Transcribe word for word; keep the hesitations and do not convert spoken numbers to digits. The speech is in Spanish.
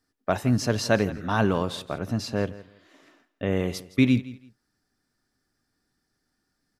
Parecen ser seres malos, parecen ser eh, espíritus